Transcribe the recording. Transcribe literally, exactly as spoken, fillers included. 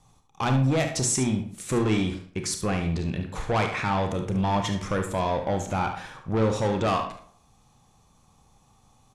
I'm yet to see fully explained and, and quite how the, the margin profile of that will hold up